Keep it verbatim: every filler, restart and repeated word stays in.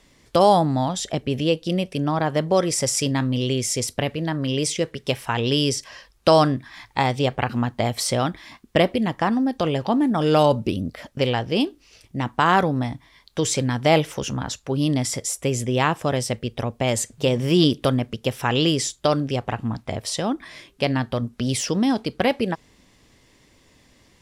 Το όμως, επειδή εκείνη την ώρα δεν μπορείς εσύ να μιλήσεις, πρέπει να μιλήσει ο επικεφαλής των ε, διαπραγματεύσεων, πρέπει να κάνουμε το λεγόμενο lobbying, δηλαδή να πάρουμε τους συναδέλφους μας που είναι στις διάφορες επιτροπές και δει τον επικεφαλής των διαπραγματεύσεων και να τον πείσουμε ότι πρέπει να